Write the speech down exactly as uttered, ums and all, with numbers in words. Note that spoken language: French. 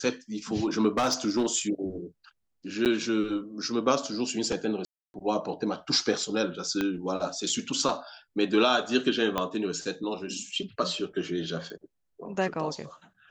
fait, il faut, je me base toujours sur, je, je, je me base toujours sur une certaine recette pour pouvoir apporter ma touche personnelle. C'est, voilà, c'est surtout ça. Mais de là à dire que j'ai inventé une recette, non, je ne suis pas sûr que je l'ai déjà fait. Donc, d'accord, ok. Pas.